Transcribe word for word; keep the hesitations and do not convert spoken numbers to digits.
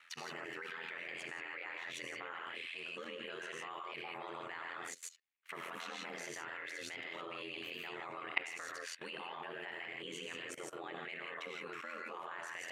more than three hundred enzymatic reactions in your body, including those involved in hormonal balance. From functional medicine doctors to mental well-being and female hormone experts, we all know that magnesium is the one mineral to improve all aspects